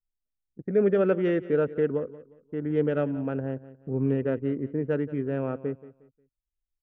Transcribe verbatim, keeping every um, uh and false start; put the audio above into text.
इसलिए मुझे मतलब ये तेरह स्टेट के लिए मेरा मन है घूमने का, कि इतनी सारी चीजें हैं वहाँ पे।